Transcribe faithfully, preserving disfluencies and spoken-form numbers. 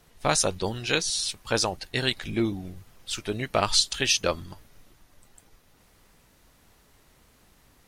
Face à Donges se présente Eric Lew, soutenu par Strijdom.